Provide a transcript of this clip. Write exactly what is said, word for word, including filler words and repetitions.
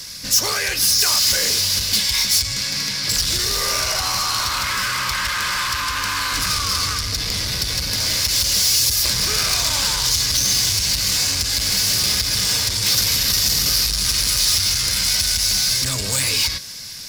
Try and stop me! No way.